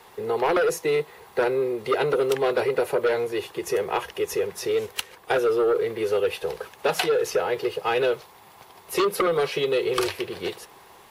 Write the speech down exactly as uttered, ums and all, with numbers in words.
in normaler S D, dann die anderen Nummern dahinter verbergen sich G C M acht, G C M zehn, also so in diese Richtung. Das hier ist ja eigentlich eine zehn Zoll Maschine, ähnlich wie die G